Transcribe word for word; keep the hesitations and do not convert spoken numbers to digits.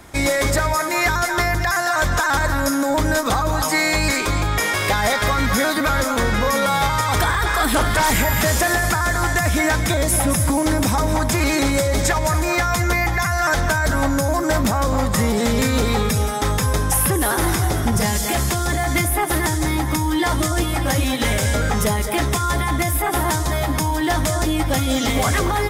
ये जवनिया में डाला तारू नून भौजी काहे कंफ्यूज बारू बोला का कह काहे तेजल बारू दहिया के सुकून भौजी ये जवनिया में डाला तारू नून भौजी सुना जाके परदेसवा में गुल होई गइले जाके परदेसवा में गुल होई गइले